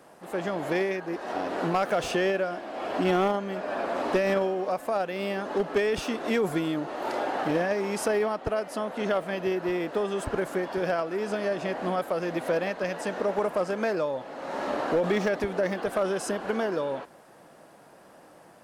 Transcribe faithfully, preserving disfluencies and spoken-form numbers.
Feijão verde, macaxeira, inhame, tem o, a farinha, o peixe e o vinho. E é, isso aí é uma tradição que já vem de, de todos os prefeitos realizam e a gente não vai fazer diferente, a gente sempre procura fazer melhor. O objetivo da gente é fazer sempre melhor.